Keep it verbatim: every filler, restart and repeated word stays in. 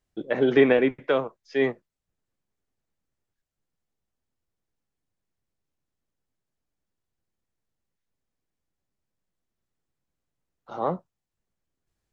El dinerito, sí. Ajá.